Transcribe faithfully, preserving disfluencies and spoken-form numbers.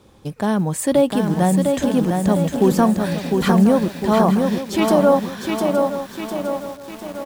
그러니까 뭐 쓰레기 무단 투기부터 뭐 고성 당뇨부터 실제로 실제로 실제로